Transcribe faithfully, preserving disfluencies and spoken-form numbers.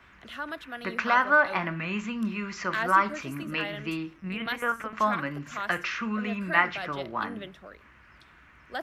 and how much money the you clever have and amazing use of As lighting make items, the musical performance a truly magical one. Inventory.